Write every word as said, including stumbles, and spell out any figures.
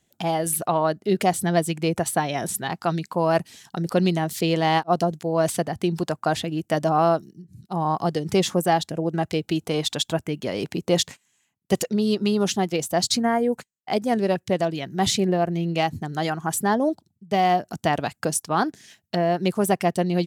Ez a, ők ezt nevezik data science-nek, amikor, amikor mindenféle adatból szedett inputokkal segíted a, a, a döntéshozást, a roadmap építést, a stratégiaépítést. Tehát mi, mi most nagyrészt ezt csináljuk. Egyenlőre például ilyen machine learninget nem nagyon használunk, de a tervek közt van. Még hozzá kell tenni, hogy